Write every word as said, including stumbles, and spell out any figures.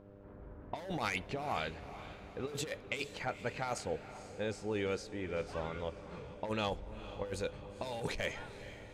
Oh my god. It legit ate ca the castle. And it's the U S B that's on. Look. Oh no. Where is it? Oh, okay.